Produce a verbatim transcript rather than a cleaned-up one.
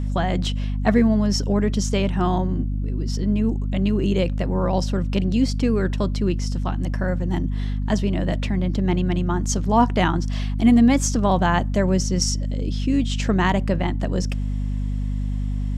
pledge. Everyone was ordered to stay at home. It was a new a new edict that we're all sort of getting used to. We were told two weeks to flatten the curve, and then, as we know, that turned into many, many months of lockdowns. And in the midst of all that, there was this huge traumatic event that was